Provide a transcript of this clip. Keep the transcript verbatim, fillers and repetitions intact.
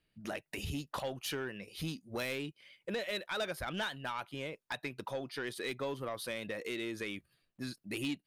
like the Heat culture and the Heat way. And and I, like I said, I'm not knocking it. I think the culture is. It goes without saying that it is a this, the Heat